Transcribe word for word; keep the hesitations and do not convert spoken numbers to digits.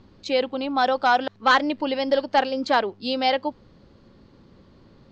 చేరుకుని మరో కారులో వారిని పులివెందులకు తరలించారు। ఈ మేరకు